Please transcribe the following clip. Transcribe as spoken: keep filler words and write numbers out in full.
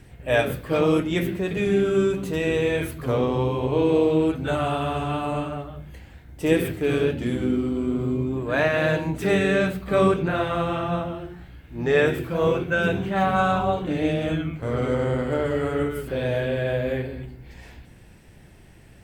F code yif kadu tif code na. Tif kadu and tif code na. Nif code the cal imperfect.